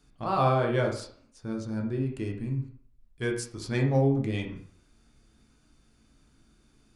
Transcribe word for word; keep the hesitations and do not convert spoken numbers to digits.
Ah, uh, yes, says Andy, gaping. It's the same old game.